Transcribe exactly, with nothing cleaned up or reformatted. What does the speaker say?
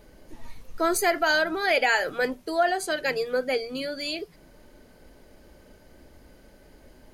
Conservador moderado, mantuvo los organismos del New Deal.